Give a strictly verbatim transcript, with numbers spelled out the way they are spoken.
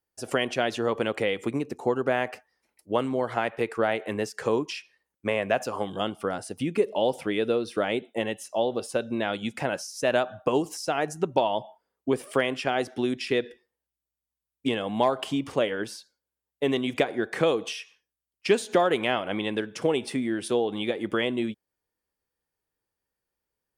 a franchise, you're hoping, okay, if we can get the quarterback, one more high pick right, and this coach, man, that's a home run for us. If you get all three of those right, and it's all of a sudden now you've kind of set up both sides of the ball with franchise blue chip, you know, marquee players, and then you've got your coach just starting out. I mean, and they're twenty-two years old, and you got your brand new